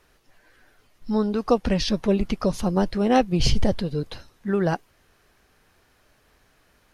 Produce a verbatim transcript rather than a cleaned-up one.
Munduko preso politiko famatuena bisitatu dut, Lula.